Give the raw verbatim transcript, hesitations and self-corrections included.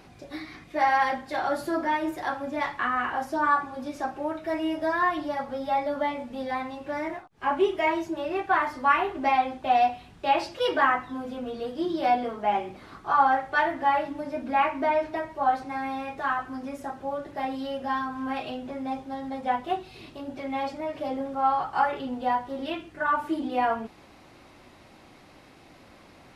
So guys अब मुझे सो आप मुझे सपोर्ट करिएगा ये येलो बेल्ट दिलाने पर। अभी गाइस मेरे पास वाइट बेल्ट है, टेस्ट के बाद मुझे मिलेगी येलो बेल्ट। और पर गाइस मुझे ब्लैक बेल्ट तक पहुंचना है, तो आप मुझे सपोर्ट करिएगा। मैं इंटरनेशनल में जाके इंटरनेशनल खेलूंगा और इंडिया के लिए ट्रॉफी ले आऊंगा।